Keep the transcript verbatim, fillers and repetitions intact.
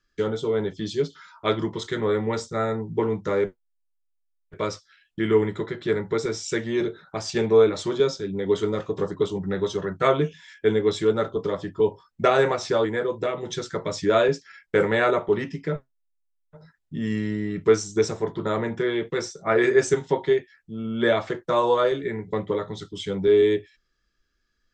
o beneficios a grupos que no demuestran voluntad de paz y lo único que quieren pues es seguir haciendo de las suyas. El negocio del narcotráfico es un negocio rentable, el negocio del narcotráfico da demasiado dinero, da muchas capacidades, permea la política y pues desafortunadamente pues a ese enfoque le ha afectado a él en cuanto a la consecución de